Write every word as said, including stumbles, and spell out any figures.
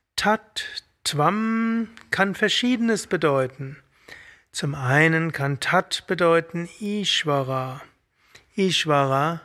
Tat Tvam kann Verschiedenes bedeuten. Zum einen kann Tat bedeuten Ishvara. Ishvara